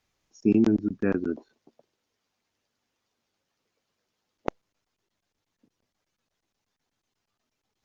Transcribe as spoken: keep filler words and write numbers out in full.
Seen in the desert.